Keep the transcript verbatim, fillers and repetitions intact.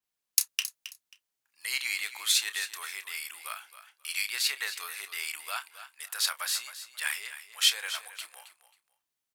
Neirio iria ciendetwo hĩndĩ ya iruga. Irio iria ciendetwo hĩndĩ ya iruga nĩ ta cabaci, njahĩ, mũcere na mũkimo.